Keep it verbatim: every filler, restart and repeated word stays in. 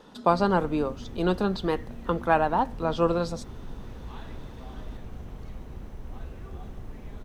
Es posa nerviós i no transmet amb claredat les ordres de